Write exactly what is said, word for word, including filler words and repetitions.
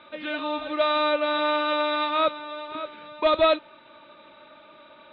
غفرانا بابا